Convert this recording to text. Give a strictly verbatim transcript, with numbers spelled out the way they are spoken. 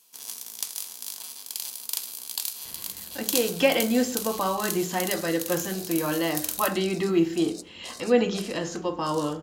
Okay, get a new superpower decided by the person to your left. What do you do with it? I'm going to give you a superpower.